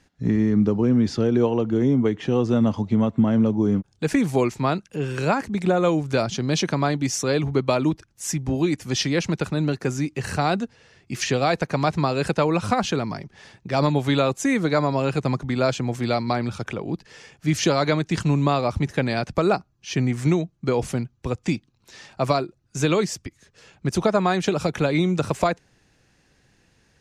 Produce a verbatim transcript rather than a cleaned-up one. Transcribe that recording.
מדברים מישראל ליאור לגויים, בהקשר הזה אנחנו כמעט מים לגויים. לפי וולפמן, רק בגלל העובדה שמשק המים בישראל הוא בבעלות ציבורית ושיש מתכנן מרכזי אחד, אפשרה את הקמת מערכת ההולכה של המים. גם המוביל הארצי וגם המערכת המקבילה שמובילה מים לחקלאות, ואפשרה גם את תכנון מערך מתקני ההתפלה, שנבנו באופן פרטי. אבל זה לא הספיק. מצוקת המים של החקלאים דחפה את